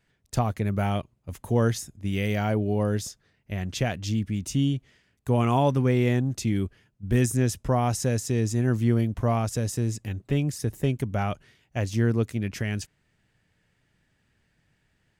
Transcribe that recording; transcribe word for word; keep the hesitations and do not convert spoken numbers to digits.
talking about, of course, the A I wars and ChatGPT, going all the way into business processes, interviewing processes, and things to think about as you're looking to transfer.